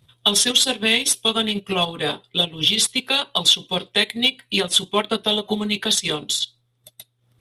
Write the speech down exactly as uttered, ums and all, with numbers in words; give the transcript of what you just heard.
Els seus serveis poden incloure la logística, el suport tècnic i el suport de telecomunicacions.